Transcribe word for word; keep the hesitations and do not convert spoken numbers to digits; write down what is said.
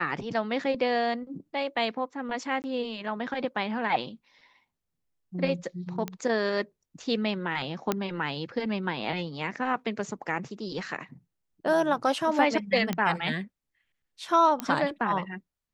ป่าที่เราไม่เคยเดินได้ไปพบธรรมชาติที่เราไม่ค่อยได้ไปเท่าไหร่อืได้เจอพบมเจอทีมใหม่ๆคนใหม่ๆเพื่อนใหม่ๆอะไรอย่างเงี้ยก็เป็นประสบการณ์ที่ดีค่ะเอออืมเราก็ชอบคุณฝ้ายชอบโมเมนต์นั้นเดินป่าไหมเหมือนกันนะชอบค่ะชอบเดินชอบป่าไหมคะ